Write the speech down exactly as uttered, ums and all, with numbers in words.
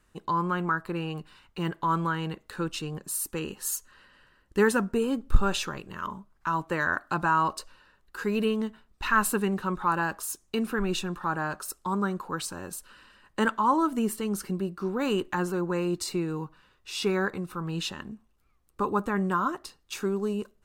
online marketing and online coaching space. There's a big push right now out there about creating passive income products, information products, online courses, and all of these things can be great as a way to share information. But what they're not truly